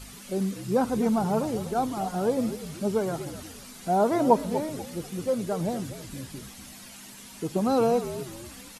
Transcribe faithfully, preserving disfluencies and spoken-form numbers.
הם יחד עם ההרים, גם ההרים מזה יחד. ההרים רוקדים וצמיחים גם הם. זאת אומרת,